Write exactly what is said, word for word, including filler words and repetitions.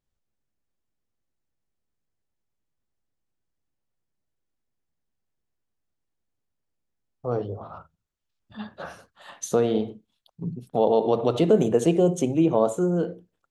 哎呀，所以，我我我我觉得你的这个经历哦是